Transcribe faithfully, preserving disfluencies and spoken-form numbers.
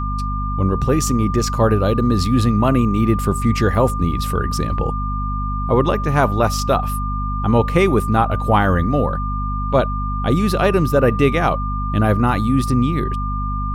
when replacing a discarded item is using money needed for future health needs, for example. I would like to have less stuff. I'm okay with not acquiring more, but I use items that I dig out and I have not used in years.